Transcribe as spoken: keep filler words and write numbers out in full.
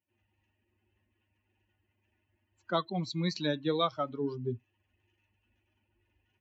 В каком смысле о делах, о дружбе?